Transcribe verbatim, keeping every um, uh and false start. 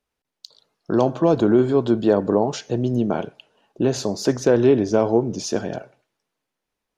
L'emploi de levure de bière blanche est minimal, laissant s'exhaler les arômes des céréales.